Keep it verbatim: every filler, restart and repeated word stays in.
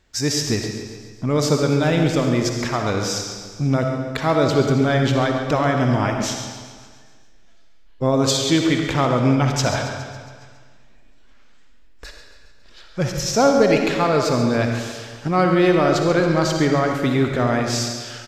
existed. And also the names on these colours, and the colours with the names like dynamite, or the stupid colour nutter. There's so many colours on there, and I realise what it must be like for you guys.